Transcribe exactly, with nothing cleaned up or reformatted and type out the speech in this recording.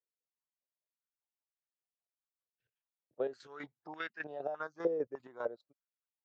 Pues hoy tuve, tenía ganas de, de llegar a escuchar.